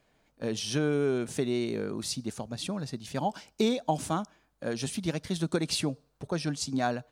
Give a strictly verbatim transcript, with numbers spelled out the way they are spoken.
Euh, je fais les, euh, aussi des formations, là c'est différent. Et enfin, euh, je suis directrice de collection. Pourquoi je le signale ?